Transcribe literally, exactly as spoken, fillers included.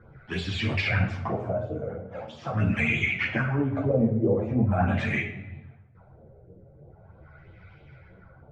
This is your chance, Professor. Summon me and reclaim your humanity.